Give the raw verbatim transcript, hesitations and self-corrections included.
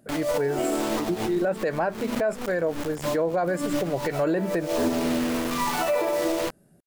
y pues y las temáticas, pero pues yo a veces como que no le entendí.